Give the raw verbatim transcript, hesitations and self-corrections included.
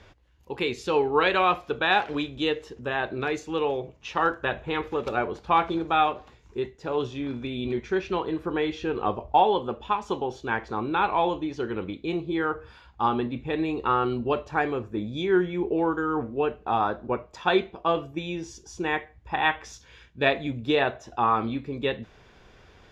Okay, so right off the bat, we get that nice little chart, that pamphlet that I was talking about. It tells you the nutritional information of all of the possible snacks. Now, not all of these are going to be in here, um, and depending on what time of the year you order, what uh, what type of these snack packs that you get, um, you can get